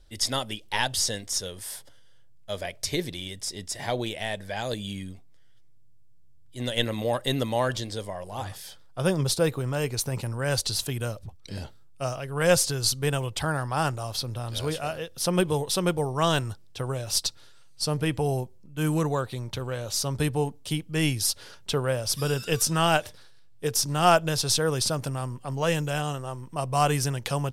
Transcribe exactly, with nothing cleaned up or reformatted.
it's not the absence of of activity. It's it's how we add value in the in the more in the margins of our life. I think the mistake we make is thinking rest is feet up. Yeah, uh, like rest is being able to turn our mind off. Sometimes yeah, we right. I, some people some people run to rest. Some people do woodworking to rest. Some people keep bees to rest. But it, it's not it's not necessarily something I'm I'm laying down and I'm my body's in a coma